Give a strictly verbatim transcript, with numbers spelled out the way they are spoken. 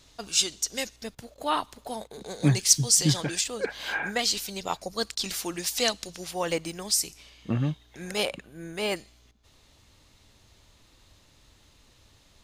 Je, mais, mais pourquoi, pourquoi on, on- on expose ces genres de choses? Mais j'ai fini par comprendre qu'il faut le faire pour pouvoir les dénoncer. Mhm. Mais, mais